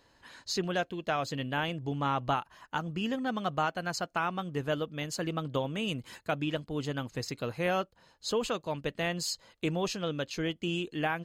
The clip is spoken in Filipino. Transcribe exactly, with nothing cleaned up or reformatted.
Simula two thousand nine, bumaba ang bilang ng mga bata na sa tamang development sa limang domain. Kabilang po dyan ng physical health, social competence, emotional maturity, lang-